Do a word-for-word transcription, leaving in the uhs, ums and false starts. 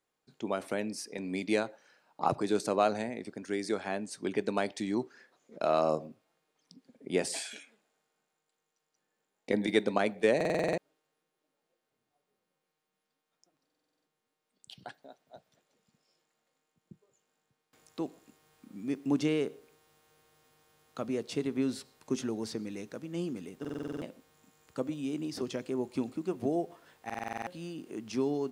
to my friends in media. आपके जो सवाल हैं, if you can raise your hands, we'll get the mic to you. Uh, yes. Can we get the mic there? तो मुझे कभी अच्छे reviews कुछ लोगों से मिले, कभी नहीं मिले, तो कभी ये नहीं सोचा कि वो क्यों, क्योंकि वो कि जो